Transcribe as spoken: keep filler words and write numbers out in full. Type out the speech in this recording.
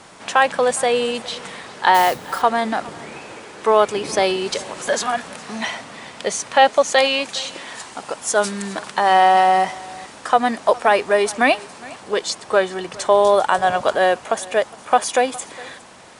Tricolour sage, uh, common broadleaf sage, what's this one? This purple sage. I've got some uh, common upright rosemary, which grows really tall, and then I've got the prostrate, prostrate